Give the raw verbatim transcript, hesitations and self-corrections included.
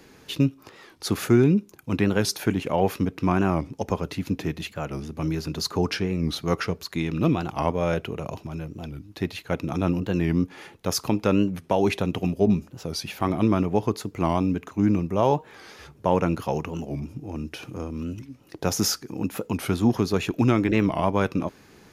zu füllen und den Rest fülle ich auf mit meiner operativen Tätigkeit. Also bei mir sind es Coachings, Workshops geben, ne, meine Arbeit oder auch meine, meine Tätigkeit in anderen Unternehmen. Das kommt dann, baue ich dann drumrum. Das heißt, ich fange an, meine Woche zu planen mit Grün und Blau, baue dann Grau drumrum. Und ähm, das ist und, und versuche solche unangenehmen Arbeiten auch